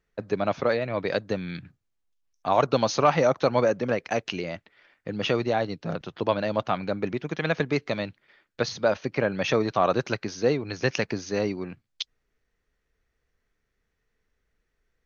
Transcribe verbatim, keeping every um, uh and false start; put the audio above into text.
قدم انا في رايي يعني هو بيقدم عرض مسرحي اكتر ما بيقدم لك اكل يعني. المشاوي دي عادي انت تطلبها من اي مطعم جنب البيت، ممكن تعملها في البيت كمان. بس بقى فكرة المشاوي دي اتعرضت لك ازاي ونزلت لك ازاي وال...